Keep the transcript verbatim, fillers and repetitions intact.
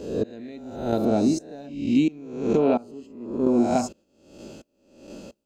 medios naturalistas y todas las